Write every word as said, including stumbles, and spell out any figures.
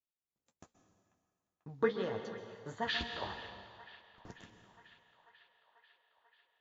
Блядь, за что?